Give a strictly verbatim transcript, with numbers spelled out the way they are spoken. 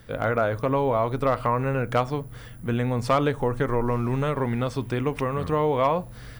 Agradezco a los abogados que trabajaron en el caso. Belén González, Jorge Rolón Luna, Romina Sotelo fueron uh-huh. nuestros abogados.